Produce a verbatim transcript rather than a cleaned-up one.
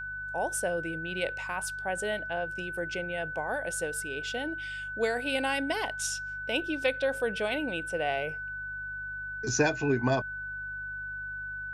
also the immediate past president of the Virginia Bar Association, where he and I met. Thank you, Victor, for joining me today. It's absolutely my